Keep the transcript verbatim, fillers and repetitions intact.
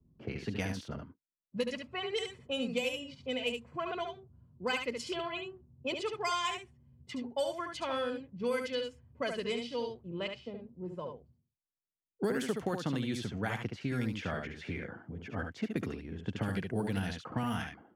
Case against them. The defendants engaged in a criminal racketeering enterprise to overturn Georgia's presidential election results. Reuters reports on the use of racketeering charges here, which are typically used to target organized crime.